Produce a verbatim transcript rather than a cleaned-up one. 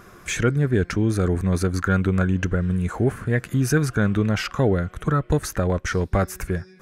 W średniowieczu, zarówno ze względu na liczbę mnichów, jak i ze względu na szkołę, która powstała przy opactwie.